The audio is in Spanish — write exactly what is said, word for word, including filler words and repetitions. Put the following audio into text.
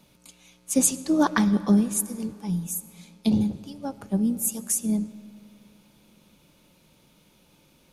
Se sitúa al oeste del país, en la antigua Provincia Occidental.